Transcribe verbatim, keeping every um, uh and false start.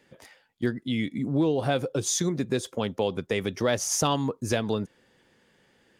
You're, you you will have assumed at this point, Bo, that they've addressed some semblance